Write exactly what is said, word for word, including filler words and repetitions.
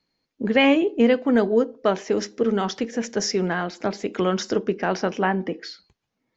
Gray era conegut pels seus pronòstics estacionals dels ciclons tropicals atlàntics.